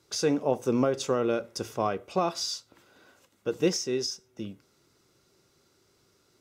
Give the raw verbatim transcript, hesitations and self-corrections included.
of the Motorola Defy Plus, but this is the